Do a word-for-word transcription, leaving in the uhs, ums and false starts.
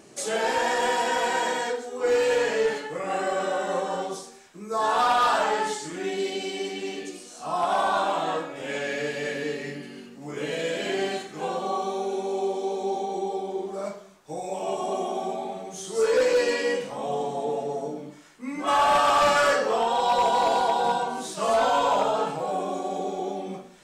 Set with pearls, thy streets are paved with gold. Home, sweet home, my